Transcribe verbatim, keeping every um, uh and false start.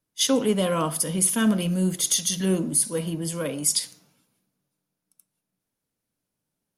Shortly thereafter, his family moved to Toulouse, where he was raised.